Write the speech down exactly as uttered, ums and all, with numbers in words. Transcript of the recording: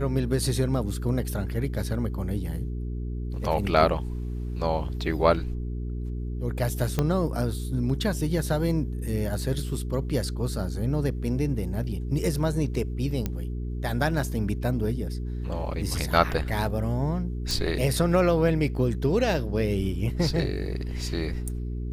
mil veces irme a buscar una extranjera y casarme con ella, ¿eh? No, claro. No, igual. Porque hasta son, muchas de ellas saben eh, hacer sus propias cosas, ¿eh? No dependen de nadie. Es más, ni te piden, güey. Te andan hasta invitando ellas. No, dices, imagínate. Ah, cabrón. Sí. Eso no lo veo en mi cultura, güey. Sí, sí.